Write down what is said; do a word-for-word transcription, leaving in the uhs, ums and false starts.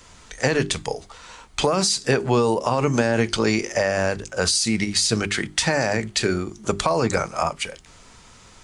editable. Plus, it will automatically add a C D symmetry tag to the polygon object.